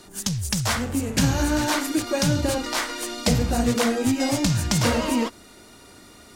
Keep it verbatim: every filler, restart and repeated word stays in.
It's gonna be a cosmic world of everybody rodeo. It's gonna be a